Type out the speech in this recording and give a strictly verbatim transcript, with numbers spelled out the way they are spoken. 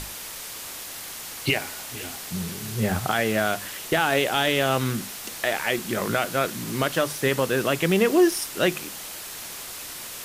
Yeah, yeah, yeah. I, uh, yeah, I, I, um, I, I, you know, not not much else to say about it. Like, I mean, it was like.